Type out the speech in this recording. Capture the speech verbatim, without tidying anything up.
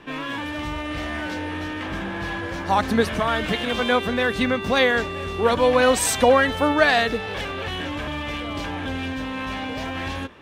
Optimus Prime picking up a note from their human player. Robo Whales scoring for red.